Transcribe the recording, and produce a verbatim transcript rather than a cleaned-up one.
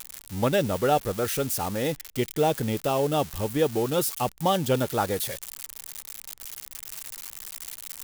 મને નબળા પ્રદર્શન સામે કેટલાક નેતાઓના ભવ્ય બોનસ અપમાનજનક લાગે છે.